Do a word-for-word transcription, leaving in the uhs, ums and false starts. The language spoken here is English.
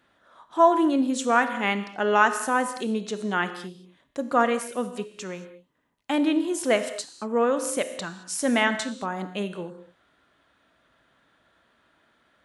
holding in his right hand a life-sized image of Nike, the goddess of victory, and in his left a royal scepter surmounted by an eagle.